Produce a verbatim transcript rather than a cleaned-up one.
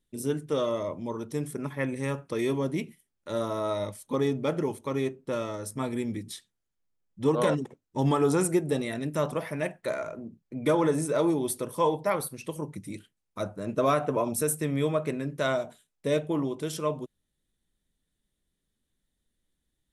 نزلت آه، مرتين في الناحية اللي هي الطيبة دي، آه، في قرية بدر وفي قرية آه، اسمها جرين بيتش. دول اه. كانوا هما لذاذ جدا. يعني انت هتروح هناك آه، الجو لذيذ قوي واسترخاء وبتاع، بس مش تخرج كتير. هت- انت بقى هتبقى مسيستم يومك ان انت تاكل وتشرب